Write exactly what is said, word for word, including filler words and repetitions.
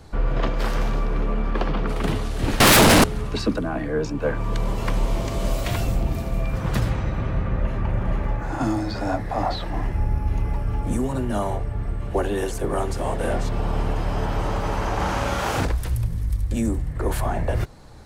There's something out here, isn't there? How is that possible? You want to know what it is that runs all this? You go find it.